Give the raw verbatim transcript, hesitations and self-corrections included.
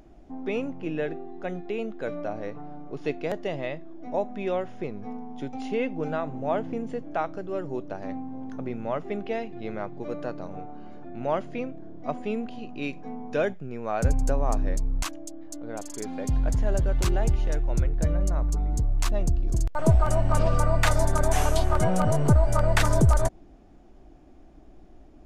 Pain killer contain करता है उसे कहते हैं ओपियोरफिन, जो छह गुना मॉर्फिन से ताकतवर होता है। अभी मॉर्फिन क्या है ये मैं आपको बताता हूँ। मॉर्फिन अफीम की एक दर्द निवारक दवा है। अगर आपको ये फैक्ट अच्छा लगा तो लाइक शेयर कमेंट करना ना भूलिए। Thank you. करो करो करो करो करो करो करो करो करो करो करो